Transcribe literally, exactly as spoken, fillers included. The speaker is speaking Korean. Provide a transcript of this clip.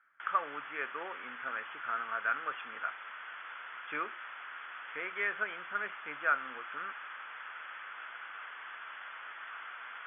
오지에도 인터넷이 가능하다는 것입니다. 즉, 세계에서 인터넷이 되지 않는 곳은